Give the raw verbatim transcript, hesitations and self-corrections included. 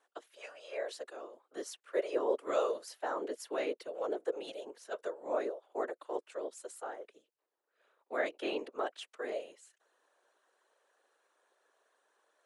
A few years ago, this pretty old rose found its way to one of the meetings of the Royal Horticultural Society, where it gained much praise.